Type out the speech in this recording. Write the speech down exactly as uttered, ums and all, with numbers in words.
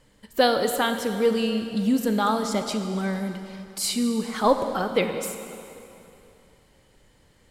So it's time to really use the knowledge that you've learned to help others.